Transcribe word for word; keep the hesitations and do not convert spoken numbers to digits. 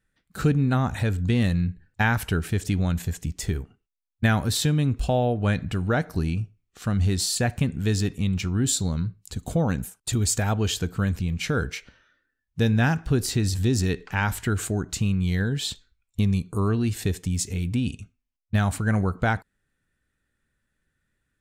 could not have been after fifty-one fifty-two. Now, assuming Paul went directly from his second visit in Jerusalem to Corinth to establish the Corinthian church, then that puts his visit after fourteen years in the early fifties A D. Now, if we're going to work back,